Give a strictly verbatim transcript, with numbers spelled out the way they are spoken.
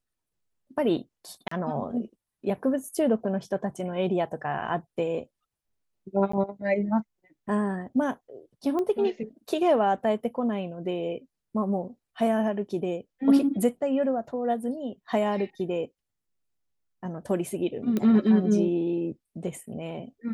っぱりあの、うん、薬物中毒の人たちのエリアとかあって、ありますね。あまあ基本的に危害は与えてこないので、まあ、もう早歩きで、おひ、うん、絶対夜は通らずに早歩きであの通り過ぎるみたいな感じですね。うん